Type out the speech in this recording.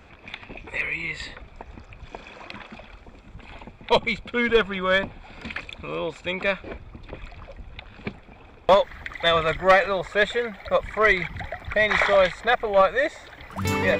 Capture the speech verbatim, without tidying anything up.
There he is. Oh, he's pooed everywhere. A little stinker. Well, that was a great little session. Got three handy sized snapper like this. Yeah.